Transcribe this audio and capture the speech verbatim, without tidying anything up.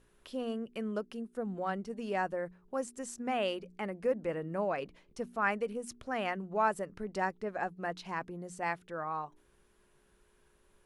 King, in looking from one to the other, was dismayed and a good bit annoyed to find that his plan wasn't productive of much happiness after all.